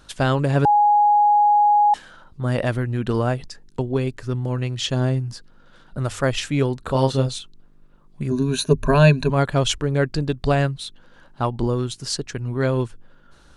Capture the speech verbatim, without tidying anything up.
found to have a my ever new delight. Awake the morning shines, and the fresh field calls us. We lose the prime to mark how spring our tinted plants, how blows the citron grove.